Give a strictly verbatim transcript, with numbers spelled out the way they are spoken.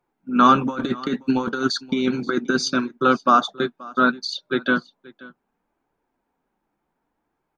Non-body kit models came with a simpler plastic front splitter.